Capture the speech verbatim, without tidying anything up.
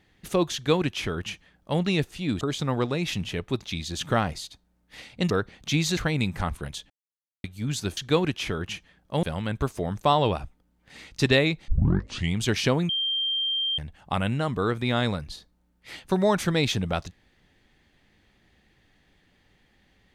folks go to church, only a few personal relationship with Jesus Christ. In the Jesus Training Conference, use the go to church, own film, and perform follow-up. Today, teams are showing on a number of the islands. For more information about the